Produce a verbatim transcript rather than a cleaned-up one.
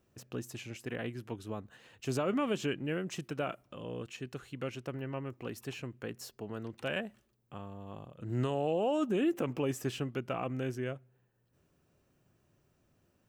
z PlayStation štyri a Xbox One. Čo je zaujímavé, že neviem, či teda, či je to chyba, že tam nemáme PlayStation päť spomenuté. Uh, no, nie je tam PlayStation päť, tá amnézia.